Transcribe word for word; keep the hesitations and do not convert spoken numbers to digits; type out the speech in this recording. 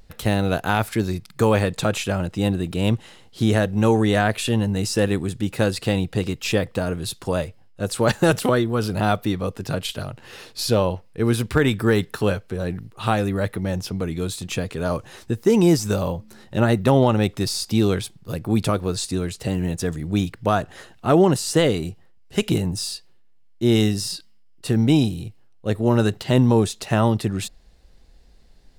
Canada after the go-ahead touchdown at the end of the game. He had no reaction, and they said it was because Kenny Pickett checked out of his play. That's why that's why he wasn't happy about the touchdown. So it was a pretty great clip. I highly recommend somebody goes to check it out. The thing is, though, and I don't want to make this Steelers, like we talk about the Steelers ten minutes every week, but I want to say Pickens is, to me, like one of the ten most talented receivers.